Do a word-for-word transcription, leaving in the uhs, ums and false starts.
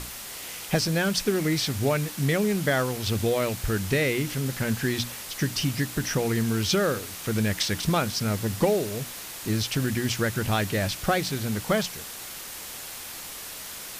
has announced the release of one million barrels of oil per day from the country's Strategic Petroleum Reserve for the next six months. Now, the goal is to reduce record high gas prices in the question.